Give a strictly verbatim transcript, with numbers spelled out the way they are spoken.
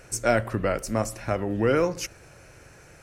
Acrobats must have a whale.